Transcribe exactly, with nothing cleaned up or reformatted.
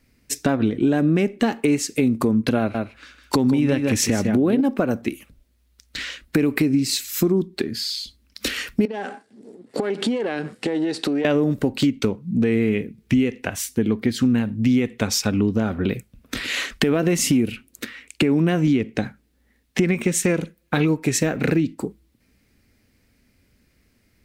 estable. La meta es encontrar comida, comida que, sea que sea buena para ti, pero que disfrutes. Mira, cualquiera que haya estudiado un poquito de dietas, de lo que es una dieta saludable, te va a decir que una dieta tiene que ser algo que sea rico.